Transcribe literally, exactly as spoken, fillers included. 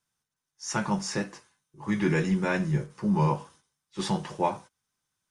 cinquante-sept rue de la Limagne Pontmort, soixante-trois,